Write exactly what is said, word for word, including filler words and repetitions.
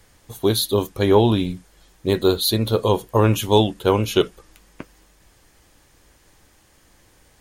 West of Paoli, near the center of Orangeville Township.